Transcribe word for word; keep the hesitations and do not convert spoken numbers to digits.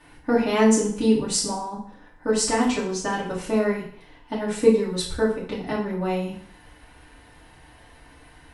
Her hands and feet were small, her stature was that of a fairy, and her figure was perfect in every way.